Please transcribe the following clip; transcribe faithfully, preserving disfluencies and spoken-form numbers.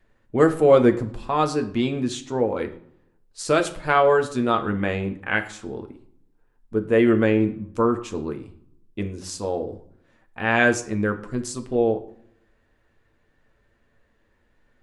Wherefore, the composite being destroyed, such powers do not remain actually, but they remain virtually in the soul, as in their principle